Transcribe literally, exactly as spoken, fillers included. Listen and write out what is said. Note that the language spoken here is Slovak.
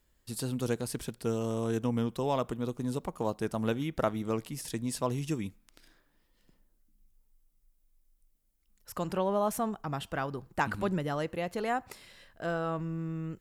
Sice jsem to řekl asi před uh, jednou minutou, ale pojďme to klidně zopakovat. Je tam levý, pravý, velký, střední sval hýžďový. Skontrolovala som a máš pravdu. Tak, mm-hmm. poďme ďalej, priatelia. Um,